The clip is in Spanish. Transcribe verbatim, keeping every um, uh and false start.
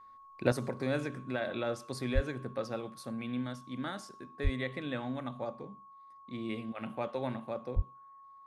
Las oportunidades de que- la- las posibilidades de que te pase algo pues, son mínimas y más, eh, te diría que en León, Guanajuato y en Guanajuato, Guanajuato.